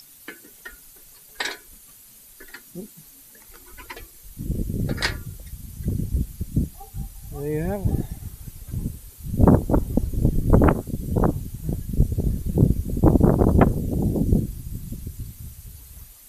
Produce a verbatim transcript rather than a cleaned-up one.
There you have it.